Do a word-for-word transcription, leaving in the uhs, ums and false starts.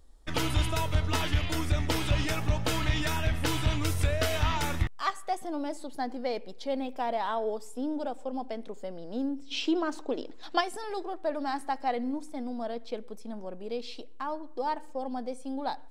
Astea se numesc substantive epicene care au o singură formă pentru feminin și masculin. Mai sunt lucruri pe lumea asta care nu se numără cel puțin în vorbire și au doar formă de singular.